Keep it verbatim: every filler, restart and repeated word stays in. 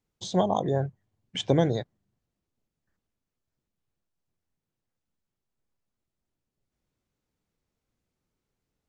نص ملعب يعني، مش تمانية.